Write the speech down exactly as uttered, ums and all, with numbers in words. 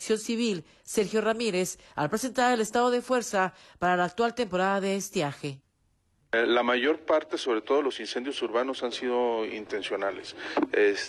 Civil, Sergio Ramírez, al presentar el estado de fuerza para la actual temporada de estiaje. La mayor parte, sobre todo los incendios urbanos, han sido intencionales. Este